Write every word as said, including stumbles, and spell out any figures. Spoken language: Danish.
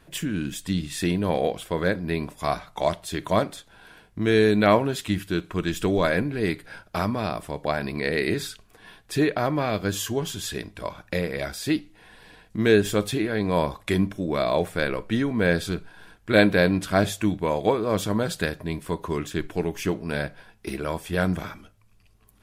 tydes de senere års forvandling fra gråt til grønt med navneskiftet på det store anlæg Amager Forbrænding A S til Amager Ressourcecenter A R C med sortering og genbrug af affald og biomasse, blandt andet træstubber og rødder som erstatning for kul til produktion af el og fjernvarme.